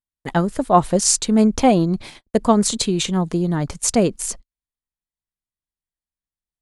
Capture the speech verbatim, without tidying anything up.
an oath of office to maintain the Constitution of the United States.